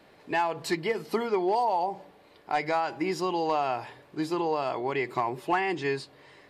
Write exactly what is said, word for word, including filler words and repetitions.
Now to get through the wall, I got these little, uh, these little, uh, what do you call them, flanges